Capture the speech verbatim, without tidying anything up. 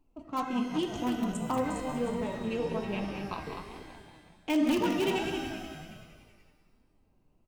Coffee each one is always fueled by real organic coffee. And we want you to get